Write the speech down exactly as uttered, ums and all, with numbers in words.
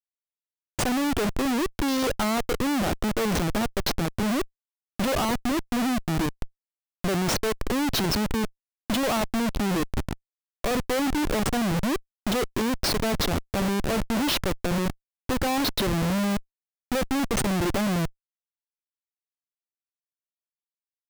سمن کہتے ہیں کہ آپ ان باتوں پر زیادہ پچھتاتے ہیں جو آپ نے نہیں کی بنسبت ان چیزوں کی جو آپ نے کی ہوتی، اور کوئی بھی ایسا نہیں جو ایک صبح چاہتا ہے اور کوشش کرتا ہے کہ کاش جوانی میں وہ اپنی پسندیدہ میں